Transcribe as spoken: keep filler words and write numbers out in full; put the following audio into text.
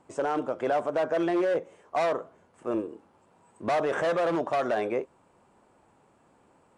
इस्लाम का किला फतह कर लेंगे और बाब खैबर हम उखाड़ लाएंगे।